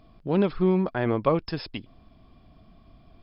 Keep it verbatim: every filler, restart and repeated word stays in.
one of whom I am about to speak.